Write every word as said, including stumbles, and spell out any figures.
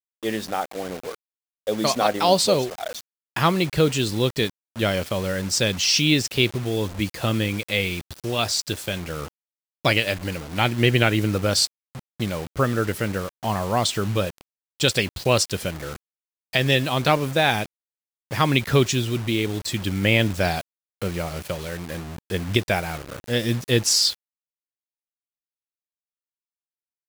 it is not going to work. At least well, not even also, close to high school. How many coaches looked at Yaya Feller and said she is capable of becoming a plus defender, like at minimum, not maybe not even the best, you know, perimeter defender on our roster, but just a plus defender. And then on top of that, how many coaches would be able to demand that of Yaya Feller and, and, and get that out of her? It, it's